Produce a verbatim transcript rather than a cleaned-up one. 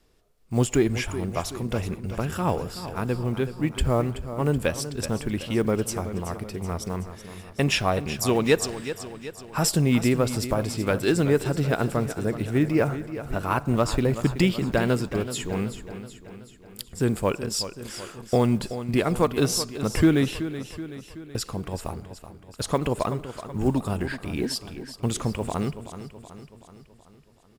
musst du eben schauen, was kommt da hinten bei raus. Ja, der berühmte Return on Invest ist natürlich hier bei bezahlten Marketingmaßnahmen entscheidend. So, und jetzt hast du eine Idee, was das beides jeweils ist. Und jetzt hatte ich ja anfangs gesagt, ich will dir verraten, was vielleicht für dich in deiner Situation sinnvoll ist. Und die Antwort ist natürlich, es kommt drauf an. Es kommt drauf an, wo du gerade stehst, und es kommt drauf an,